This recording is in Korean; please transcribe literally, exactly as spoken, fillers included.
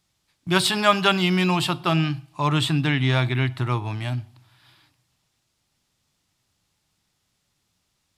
몇십 년 전 이민 오셨던 어르신들 이야기를 들어보면